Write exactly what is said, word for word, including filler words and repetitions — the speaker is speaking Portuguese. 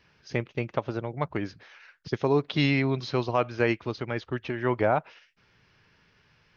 Sempre tem que estar fazendo alguma coisa. Você falou que um dos seus hobbies aí que você mais curte é jogar.